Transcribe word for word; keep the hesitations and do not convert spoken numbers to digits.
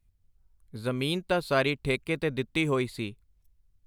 ਜ਼ਮੀਨ ਤਾਂ ਸਾਰੀ ਠੇਕੇ ਤੇ ਦਿੱਤੀ ਹੋਈ ਸੀ.